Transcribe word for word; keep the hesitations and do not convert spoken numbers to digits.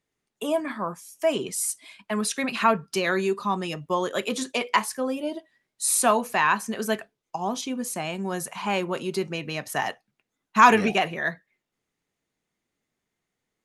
in her face and was screaming, "How dare you call me a bully?" Like, it just it escalated so fast, and it was like all she was saying was, "Hey, what you did made me upset. How did we Yeah. get here?"